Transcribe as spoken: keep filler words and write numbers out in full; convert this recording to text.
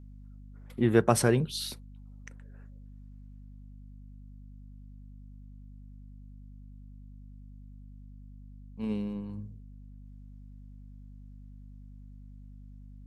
E ver passarinhos. Hum.